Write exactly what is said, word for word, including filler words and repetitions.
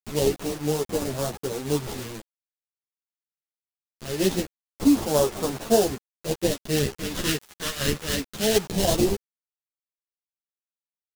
weight was more going to have to live with. I didn't too far from home at that point. I, I, I called Patty